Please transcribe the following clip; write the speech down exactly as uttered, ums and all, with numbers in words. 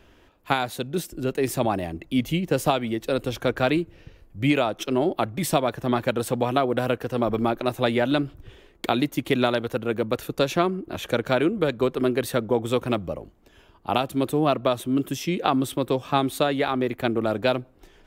ሃያ ስድስት ዘጠኝ ሰማንያ አንድ ኢቲ ተሳቢ የጭነት ተሽከርካሪ ቢራ ጭኖ አዲስ አበባ ከተማ ከደረሰ በኋላ ወደ ሐረር ከተማ በማቅናት ላይ ያለ ቃሊቲ ኬላ ላይ በተደረገበት ፍተሻ አሽከርካሪውን በህገወጥ መንገድ ሲያጓጉዘው ከነበረው አራት መቶ አርባ ስምንት ሺህ አምስት መቶ ሃምሳ የአሜሪካን ዶላር ጋር